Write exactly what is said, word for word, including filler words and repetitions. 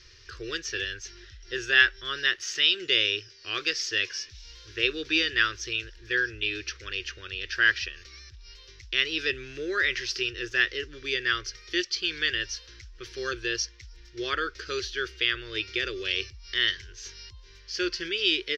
coincidence is that on that same day, August sixth, they will be announcing their new twenty twenty attraction. And even more interesting is that it will be announced fifteen minutes before this Water Coaster Family Getaway ends. So to me, it